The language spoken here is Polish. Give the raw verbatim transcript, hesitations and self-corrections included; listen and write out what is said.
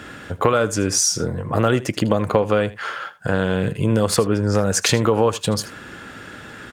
koledzy z nie wiem, analityki bankowej, inne osoby związane z księgowością,